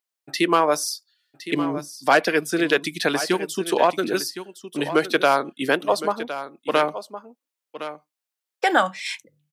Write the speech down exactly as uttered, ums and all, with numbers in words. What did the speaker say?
Thema, was Thema, im was weiteren Sinne der Digitalisierung zuzuordnen der Digitalisierung ist. Und ich möchte da ein Event draus machen? Oder? Oder? Genau.